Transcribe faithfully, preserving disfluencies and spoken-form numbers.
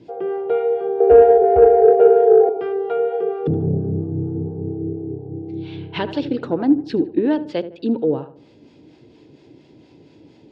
Herzlich willkommen zu ÖAZ im Ohr.